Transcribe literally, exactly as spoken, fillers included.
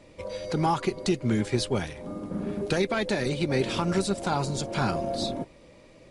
The market did move his way. Day by day, he made hundreds of thousands of pounds.